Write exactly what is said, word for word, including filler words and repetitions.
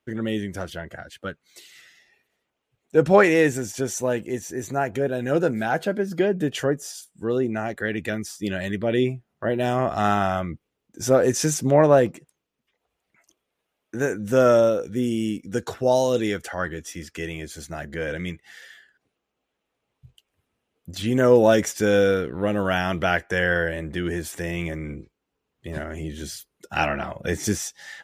an amazing touchdown catch. But the point is, it's just like, it's it's not good. I know the matchup is good. Detroit's really not great against, you know, anybody right now. Um, so it's just more like the the the the quality of targets he's getting is just not good. I mean, Geno likes to run around back there and do his thing, and you know, he just, I don't know. It's just